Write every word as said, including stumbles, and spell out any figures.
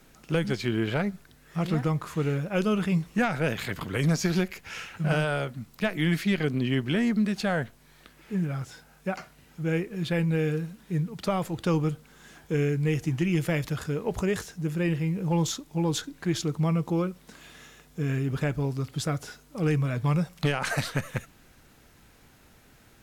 Leuk dat jullie er zijn. Hartelijk ja. dank voor de uitnodiging. Ja, nee, geen probleem natuurlijk. Ja. Uh, ja, jullie vieren een jubileum dit jaar. Inderdaad. Ja, wij zijn uh, in, op twaalf oktober uh, negentien drieënvijftig uh, opgericht. De vereniging Hollands, Hollands Christelijk Mannenkoor. Uh, je begrijpt al, dat bestaat alleen maar uit mannen. Ja.